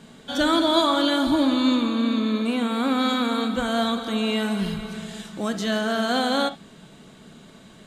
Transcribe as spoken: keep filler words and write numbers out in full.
ترى لهم من باقية وجاء